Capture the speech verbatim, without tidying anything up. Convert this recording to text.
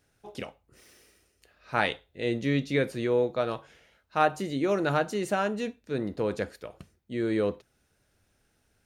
キロ。はい。じゅういちがつようかのはちじ、夜のはちじさんじゅっぷんに到着という予定。